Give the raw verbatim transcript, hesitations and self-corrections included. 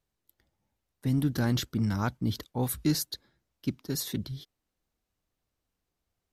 Wenn du deinen Spinat nicht aufisst, gibt es für dich